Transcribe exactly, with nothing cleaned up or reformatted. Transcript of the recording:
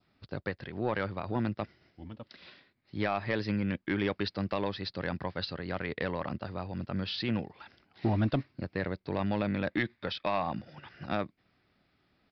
Petri Vuorio, hyvää huomenta. Huomenta. Ja Helsingin yliopiston taloushistorian professori Jari Eloranta, hyvää huomenta myös sinulle. Huomenta. Ja tervetuloa molemmille Ykkösaamuun.